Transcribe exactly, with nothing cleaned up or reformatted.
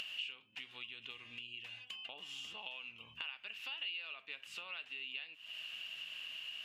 Io voglio dormire. Ho sonno. Allora, per fare io la piazzola di Young